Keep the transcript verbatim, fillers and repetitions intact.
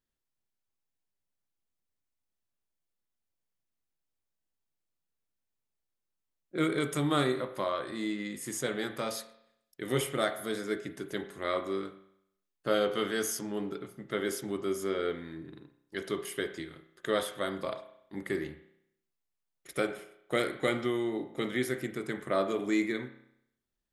Eu, eu também, opá, e sinceramente acho que eu vou esperar que vejas a quinta temporada para, para ver se muda, para ver se mudas a, a tua perspectiva, porque eu acho que vai mudar um bocadinho. Portanto, qua- quando, quando vires a quinta temporada, liga-me